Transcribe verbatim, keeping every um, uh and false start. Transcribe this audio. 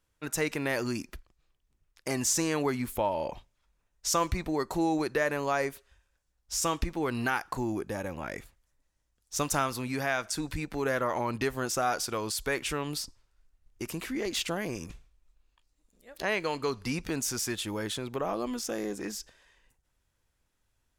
taking that leap and seeing where you fall. Some people were cool with that in life. Some people are not cool with that in life. Sometimes when you have two people that are on different sides of those spectrums, it can create strain. Yep. I ain't gonna go deep into situations, but all I'm gonna say is it's